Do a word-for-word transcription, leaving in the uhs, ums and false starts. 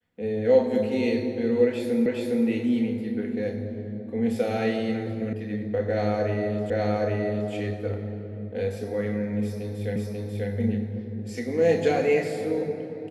È ovvio che per ora ci son ci son dei limiti perché, come sai, non non ti devi pagare pagare, eccetera, ehm, se vuoi un'estensione estensione. Quindi, secondo me già adesso